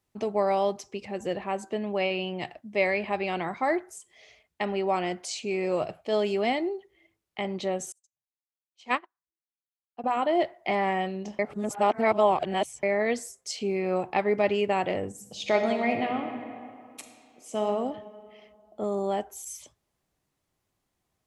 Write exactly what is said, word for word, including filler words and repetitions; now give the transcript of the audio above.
the world because it has been weighing very heavy on our hearts, and we wanted to fill you in and just chat about it and hear from us about prayers to everybody that is struggling right now. So let's